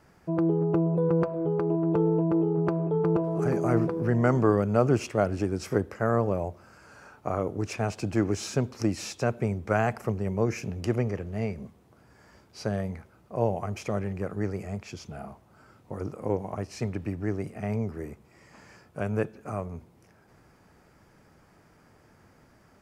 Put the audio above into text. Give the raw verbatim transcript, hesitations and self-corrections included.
I, I remember another strategy that's very parallel, uh, which has to do with simply stepping back from the emotion and giving it a name, saying, oh, I'm starting to get really anxious now, or oh, I seem to be really angry. And that um,